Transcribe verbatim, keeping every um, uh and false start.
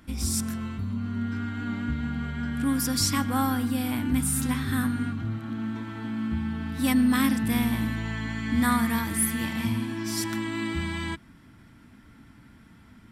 عشق روز و شبای مثل هم، یه مرد ناراضی عشق.